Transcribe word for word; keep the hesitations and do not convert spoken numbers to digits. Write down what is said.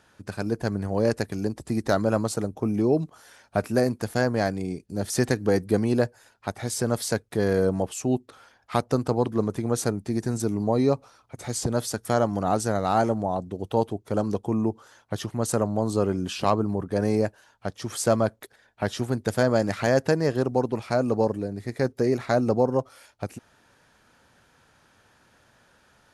انت خليتها من هواياتك اللي انت تيجي تعملها مثلا كل يوم، هتلاقي انت فاهم يعني نفسيتك بقت جميلة، هتحس نفسك آه، مبسوط. حتى انت برضو لما تيجي مثلا تيجي تنزل المية، هتحس نفسك فعلا منعزل عن العالم وعن الضغوطات والكلام ده كله. هتشوف مثلا منظر الشعاب المرجانية، هتشوف سمك، هتشوف انت فاهم يعني حياة تانية غير برضو الحياة اللي بره، لان كده كده انت ايه الحياة اللي بره